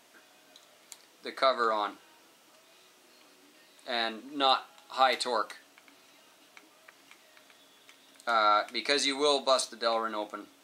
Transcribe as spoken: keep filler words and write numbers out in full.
the cover on and not high torque, uh, because you will bust the Delrin open.